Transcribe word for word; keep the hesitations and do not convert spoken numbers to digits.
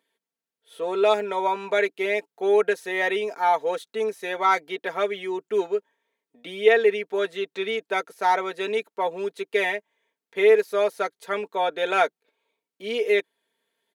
सोलह नवम्बरकेँ code sharing आ hosting सेवा गिटहब यूट्यूब डीएल रिपॉजिटरी तक सार्वजनिक पहुँचकेँ फेरसँ सक्षम कऽ देलक। ई एक